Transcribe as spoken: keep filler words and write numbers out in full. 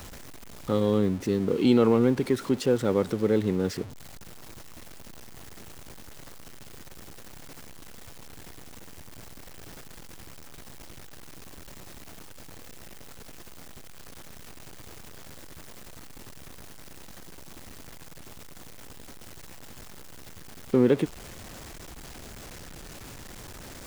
Oh, entiendo. ¿Y normalmente qué escuchas aparte fuera del gimnasio? Pues mira que